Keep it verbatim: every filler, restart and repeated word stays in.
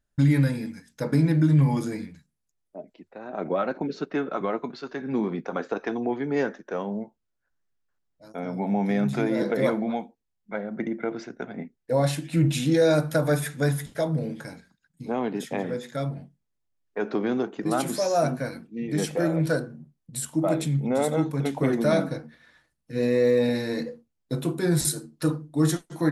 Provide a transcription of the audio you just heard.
Neblina ainda. Tá bem neblinoso ainda. Aqui tá. Agora começou a ter, agora começou a ter nuvem, tá? Mas tá tendo movimento, então Ah, em algum momento entendi. aí É, vai, em Eu, alguma, vai abrir para você também. eu acho que o dia tá, vai, fi- vai ficar bom, cara. Não, ele Acho que o dia vai é. ficar bom. Eu tô vendo aqui Deixa lá eu te no falar, cinco cara. Deixa gigas, eu te cara. perguntar. Desculpa te, Fale. Não, não, desculpa te tranquilo, cortar, mano. cara. É, eu tô pensando. Hoje eu